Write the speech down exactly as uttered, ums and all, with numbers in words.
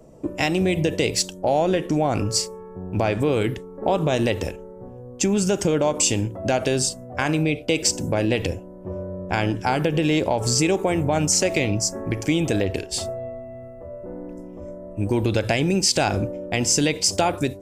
to animate the text all at once by word or by letter. Choose the third option, that is animate text by letter, and add a delay of zero point one seconds between the letters. Go to the timings tab and select start with